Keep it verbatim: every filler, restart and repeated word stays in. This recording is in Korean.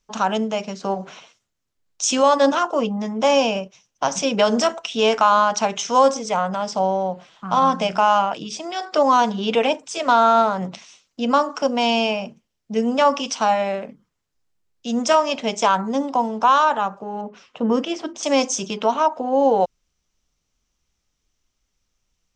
다른데 계속 지원은 하고 있는데, 사실 면접 기회가 잘 주어지지 않아서, 아, 아, 내가 이 십 년 동안 이 일을 했지만, 이만큼의 능력이 잘 인정이 되지 않는 건가라고 좀 의기소침해지기도 하고,